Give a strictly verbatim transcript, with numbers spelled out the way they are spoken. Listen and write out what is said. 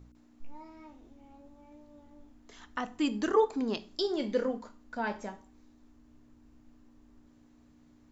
А ты друг мне и не друг, Катя.